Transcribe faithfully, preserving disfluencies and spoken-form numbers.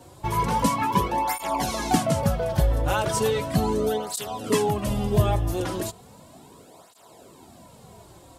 I take you into golden waters.